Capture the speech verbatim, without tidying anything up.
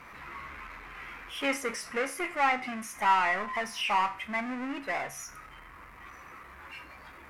His explicit writing style has shocked many readers.